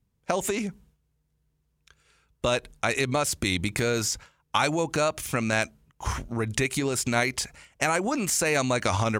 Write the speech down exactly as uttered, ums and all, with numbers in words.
healthy. But I, it must be because I woke up from that ridiculous night, and I wouldn't say I'm like one hundred